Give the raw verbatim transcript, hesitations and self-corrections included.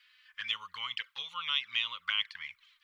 and they were going to overnight mail it back to me.